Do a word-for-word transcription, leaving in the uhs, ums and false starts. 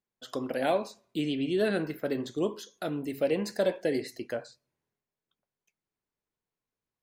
com reals i dividides en diferents grups amb diferents característiques.